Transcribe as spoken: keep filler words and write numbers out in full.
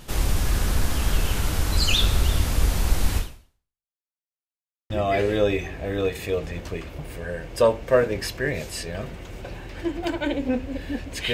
No, I really, I really feel deeply for her. It's all part of the experience, you know? It's good.